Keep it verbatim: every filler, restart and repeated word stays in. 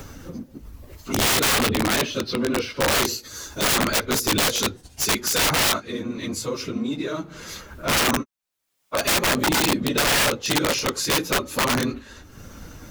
Ich glaube, die meisten, zumindest von euch, ähm, etwas die letzten zig Sachen in, in Social Media. Ähm, aber wie, wie der Gila schon gesehen hat vorhin,